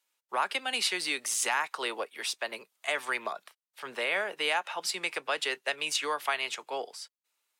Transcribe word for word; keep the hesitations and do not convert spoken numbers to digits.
Rocket Money shows you exactly what you're spending every month. From there, the app helps you make a budget that meets your financial goals.